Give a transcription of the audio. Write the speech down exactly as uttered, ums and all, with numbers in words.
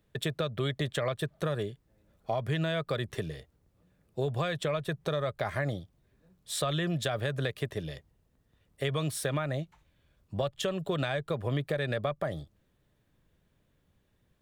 ରଚିତ ଦୁଇଟି ଚଳଚ୍ଚିତ୍ରରେ ଅଭିନୟ କରିଥିଲେ । ଉଭୟ ଚଳଚ୍ଚିତ୍ରର କାହାଣୀ ସଲିମ୍ ଜାଭେଦ୍ ଲେଖିଥିଲେ ଏବଂ ସେମାନେ ବଚ୍ଚନ୍‌ଙ୍କୁ ନାୟକ ଭୂମିକାରେ ନେବା ପାଇଁ